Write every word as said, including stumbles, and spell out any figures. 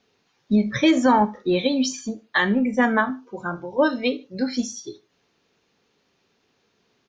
Il présente et réussit un examen pour un brevet d'officier.